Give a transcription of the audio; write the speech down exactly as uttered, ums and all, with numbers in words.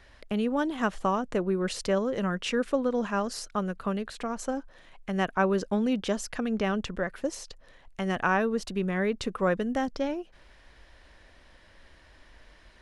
Anyone have thought that we were still in our cheerful little house on the Königstrasse, and that I was only just coming down to breakfast, and that I was to be married to Gräuben that day?